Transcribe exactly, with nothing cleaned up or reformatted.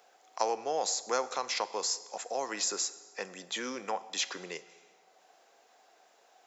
Our malls welcome shoppers of all races, and we do not discriminate.